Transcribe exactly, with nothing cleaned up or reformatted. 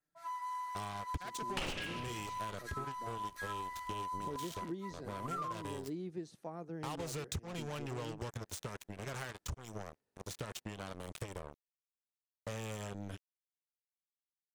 Uh, Patrick Mahomes, me, at a pretty early age, gave me For this reason, I mean by that is, leave his father and I was a twenty-one-year-old working at the Star Tribune. I got hired at twenty-one at the Star Tribune out of Mankato. And